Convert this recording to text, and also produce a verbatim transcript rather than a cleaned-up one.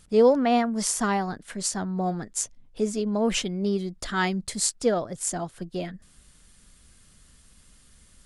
The old man was silent for some moments. His emotion needed time to still itself again.